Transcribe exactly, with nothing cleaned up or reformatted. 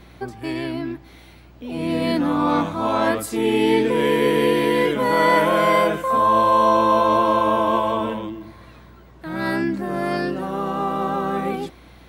Him in our hearts he liveth on, and the light